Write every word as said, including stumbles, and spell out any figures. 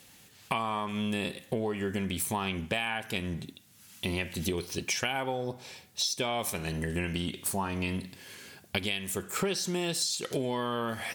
um, or you're going to be flying back and and you have to deal with the travel stuff, and then you're going to be flying in again for Christmas, or